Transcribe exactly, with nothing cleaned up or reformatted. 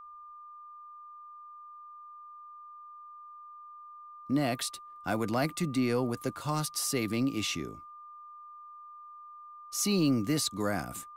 Next, I would like to deal with the cost-saving issue. Seeing this graph,